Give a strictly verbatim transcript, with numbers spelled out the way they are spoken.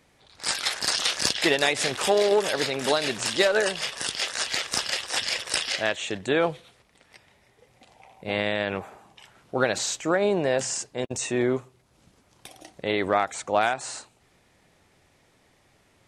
Get it nice and cold, everything blended together. That should do. And we're going to strain this into a rocks glass.